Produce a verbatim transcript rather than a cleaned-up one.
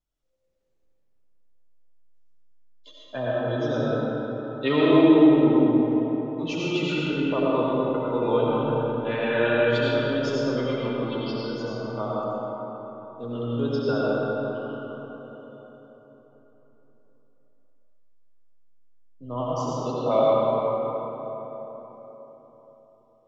É, pois é. Eu, um dos motivos que eu queria ir para a Polônia, né, era justamente para conhecer os amigos meus lá de concentração. Tá? Tenho muita curiosidade. Nossa, total.